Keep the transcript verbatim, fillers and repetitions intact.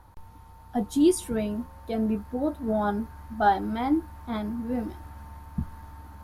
A G-string can be both worn by men and women.